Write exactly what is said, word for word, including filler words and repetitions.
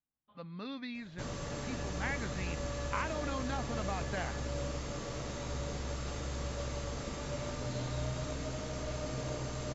the movies and People magazine. I don't know nothing about that.